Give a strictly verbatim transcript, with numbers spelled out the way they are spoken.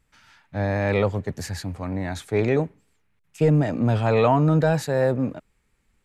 ε, λόγω και της ασυμφωνίας φύλου. Και με, μεγαλώνοντας, ε,